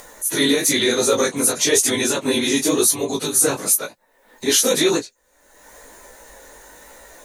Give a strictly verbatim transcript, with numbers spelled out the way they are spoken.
Стрелять или разобрать на запчасти внезапные визитеры смогут их запросто. И что делать?